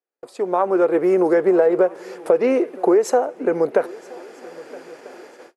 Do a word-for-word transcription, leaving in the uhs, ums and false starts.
نفسي ومعاه مدربين وجايبين لعيبه، فدي كويسه للمنتخب.